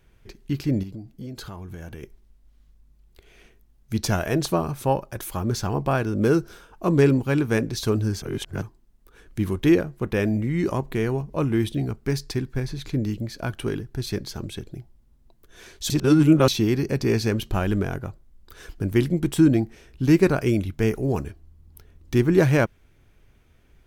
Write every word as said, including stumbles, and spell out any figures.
i klinikken i en travl hverdag. Vi tager ansvar for at fremme samarbejdet med og mellem relevante sundhedsaktører. Vi vurderer, hvordan nye opgaver og løsninger bedst tilpasses klinikkens aktuelle patientsammensætning. Så det er sjette af D S M's pejlemærker. Men hvilken betydning ligger der egentlig bag ordene? Det vil jeg her